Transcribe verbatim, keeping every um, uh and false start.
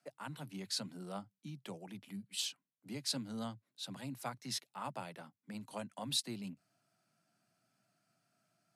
andre virksomheder i dårligt lys. Virksomheder, som rent faktisk arbejder med en grøn omstilling.